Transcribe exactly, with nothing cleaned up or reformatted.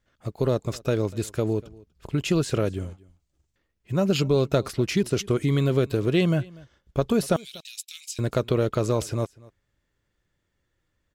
аккуратно вставил в дисковод, включилось радио. И надо же было так случиться, что именно в это время, по той самой радиостанции, на которой оказался на...